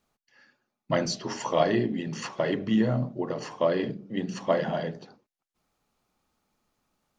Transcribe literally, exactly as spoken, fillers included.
Meinst du frei wie in Freibier oder frei wie in Freiheit?